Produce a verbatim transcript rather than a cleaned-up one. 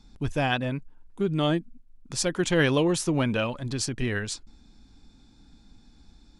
With that and "Good night," the secretary lowers the window and disappears.